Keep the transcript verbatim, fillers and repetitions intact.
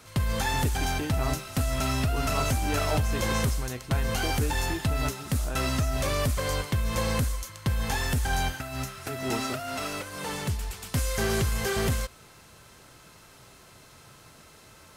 mitgezählt haben. Und was ihr auch seht, ist, dass meine kleinen Kurbeln viel schneller sind als der große.